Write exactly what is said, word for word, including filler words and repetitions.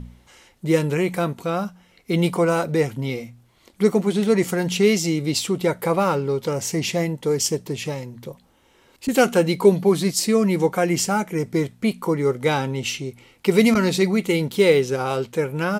di André Camprat e Nicolas Bernier, due compositori francesi vissuti a cavallo tra Seicento e Settecento. Si tratta di composizioni vocali sacre per piccoli organici che venivano eseguite in chiesa, alternate